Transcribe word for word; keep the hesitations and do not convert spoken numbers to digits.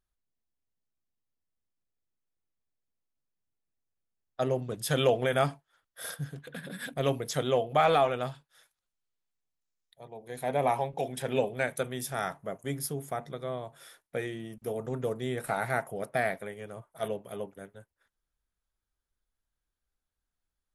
อารมณ์เหมือนเฉินหลงเลยเนาะอารมณ์เหมือนเฉินหลงบ้านเราเลยเนาะอารมณ์คล้ายๆดาราฮ่องกงเฉินหลงเนี่ยจะมีฉากแบบวิ่งสู้ฟัดแล้วก็ไปโดนนู่นโดนนี่ขาหักหัวแตกอะไรเงี้ยเนาะอารมณ์อารมณ์นั้นนะ